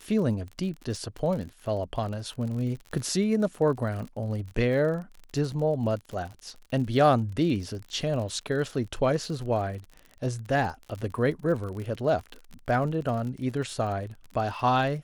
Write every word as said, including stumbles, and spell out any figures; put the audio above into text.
feeling of deep disappointment fell upon us when we could see in the foreground only bare, dismal mudflats, and beyond these a channel scarcely twice as wide as that of the great river we had left, bounded on either side by high,